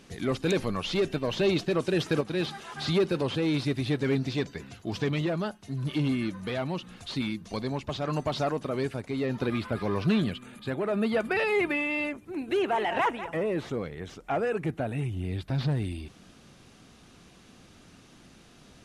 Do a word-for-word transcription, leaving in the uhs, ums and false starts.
Los teléfonos siete dos seis, cero tres cero tres, siete dos seis, diecisiete veintisiete. Usted me llama y veamos si podemos pasar o no pasar otra vez aquella entrevista con los niños. ¿Se acuerdan de ella? ¡Baby! ¡Viva la radio! Eso es. A ver qué tal, ey, ¿estás ahí?